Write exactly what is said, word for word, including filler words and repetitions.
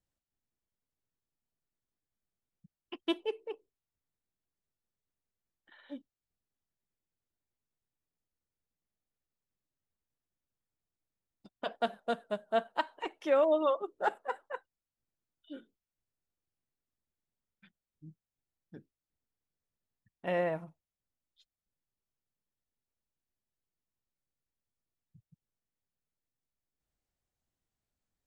Que horror. É,